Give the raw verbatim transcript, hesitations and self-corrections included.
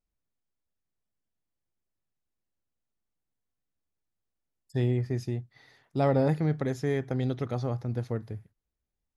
Sí, sí, sí. La verdad es que me parece también otro caso bastante fuerte.